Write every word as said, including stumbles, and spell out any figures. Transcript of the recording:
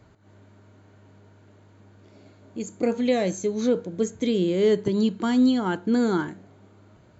исправляйся уже побыстрее это непонятно